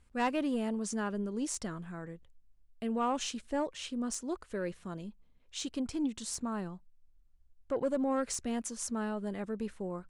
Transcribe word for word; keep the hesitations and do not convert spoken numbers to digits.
Raggedy Ann was not in the least downhearted, and while she felt she must look very funny, she continued to smile, but with a more expansive smile than ever before,